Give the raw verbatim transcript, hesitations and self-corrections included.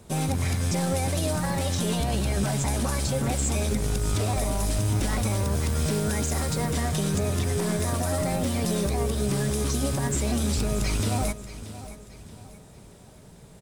Don't really wanna hear your voice, I want you listen. Get up, right now. You are such a fucking dick. I don't wanna hear you anymore. You keep on saying shit. Get up.